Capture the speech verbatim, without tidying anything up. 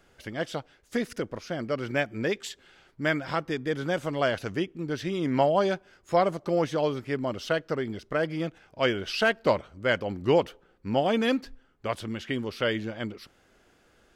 Extra vijftig procent, dat is net niks. Men had dit, dit is net van de laatste weken. Dus hier in mei, voor de vakantie, als een keer met de sector in gesprek ging. Als je de sector werd om goed meeneemt, dat ze misschien wel zeggen. En dus